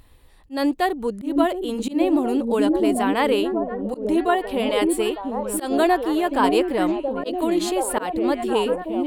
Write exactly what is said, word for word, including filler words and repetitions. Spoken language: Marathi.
नंतर बुद्धिबळ इंजिने म्हणून ओळखले जाणारे बुद्धिबळ खेळण्याचे संगणकीय कार्यक्रम एकोणीसशे साठ मध्ये